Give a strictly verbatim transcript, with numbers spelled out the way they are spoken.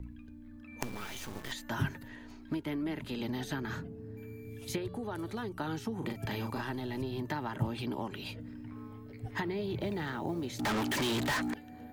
Omaisuudestaan. Miten merkillinen sana. Se ei kuvannut lainkaan suhdetta, joka hänellä niihin tavaroihin oli. Hän ei enää omistanut niitä.